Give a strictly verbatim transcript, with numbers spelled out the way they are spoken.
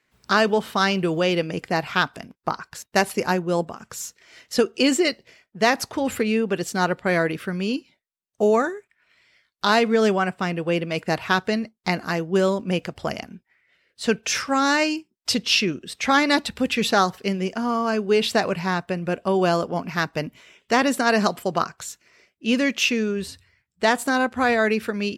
I will find a way to make that happen box. That's the I will box. So is it, that's cool for you, but it's not a priority for me? Or I really want to find a way to make that happen, and I will make a plan. So try to choose. Try not to put yourself in the, oh, I wish that would happen, but oh, well, it won't happen. That is not a helpful box. Either choose, that's not a priority for me,